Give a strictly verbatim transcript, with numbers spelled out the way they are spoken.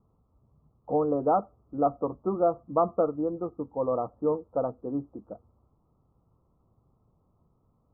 Con la edad, las tortugas van perdiendo su coloración característica.